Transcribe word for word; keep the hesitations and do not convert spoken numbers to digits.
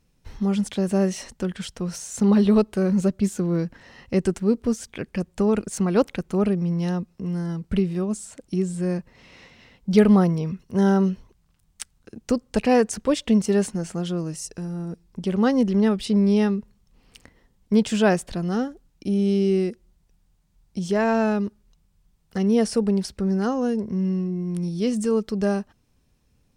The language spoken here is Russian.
Можно сказать только, что с самолёта записываю этот выпуск, котор самолёт, который меня м, привёз из э, Германии. Ам, Тут такая цепочка интересная сложилась. Э, Германия для меня вообще не, не чужая страна, и я о ней особо не вспоминала, н- не ездила туда.